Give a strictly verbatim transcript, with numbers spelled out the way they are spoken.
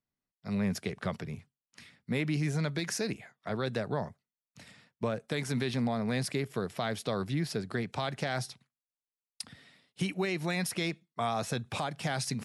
and Landscape Company. Maybe he's in a big city. I read that wrong. But thanks Envision Lawn and Landscape for a five-star review. Says, great podcast. Heatwave Landscape uh, said, podcasting